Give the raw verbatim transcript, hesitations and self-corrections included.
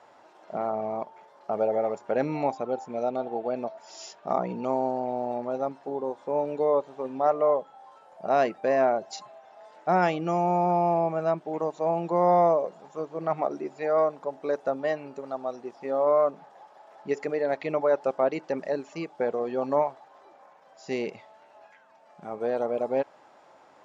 Uh, a ver, a ver, a ver, esperemos a ver si me dan algo bueno. Ay, no, me dan puros hongos, eso es malo. Ay, pH. Ay, no, me dan puros hongos. Eso es una maldición, completamente una maldición. Y es que miren, aquí no voy a tapar ítem, él sí, pero yo no. Sí. A ver, a ver, a ver.